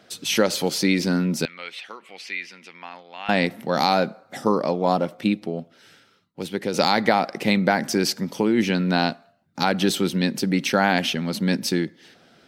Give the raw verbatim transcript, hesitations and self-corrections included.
stressful seasons and most hurtful seasons of my life where I hurt a lot of people was because I got came back to this conclusion that I just was meant to be trash and was meant to